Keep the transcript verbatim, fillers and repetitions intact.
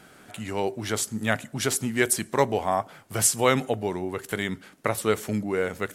úžasný, nějaký úžasný věci pro Boha ve svém oboru, ve kterým pracuje, funguje, ve